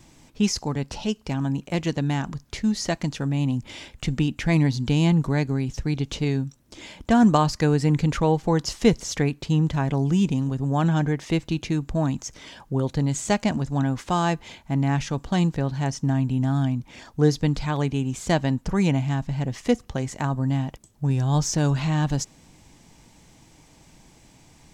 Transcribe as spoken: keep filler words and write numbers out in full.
He scored a takedown on the edge of the mat with two seconds remaining to beat trainers Dan Gregory three to two. Don Bosco is in control for its fifth straight team title, leading with one hundred fifty-two points. Wilton is second with one oh five, and Nashville Plainfield has ninety-nine. Lisbon tallied eighty-seven, three and a half ahead of fifth place Alburnett. We also have a